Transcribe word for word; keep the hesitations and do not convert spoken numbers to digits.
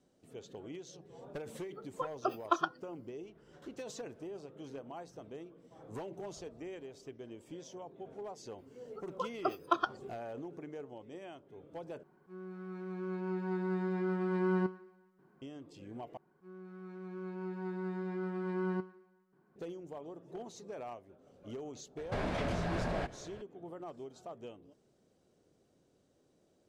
Manifestou isso, prefeito de Foz do Iguaçu também, e tenho certeza que os demais também vão conceder este benefício à população, porque, é, num primeiro momento, pode até uma tem um valor considerável, e eu espero que esse auxílio que o governador está dando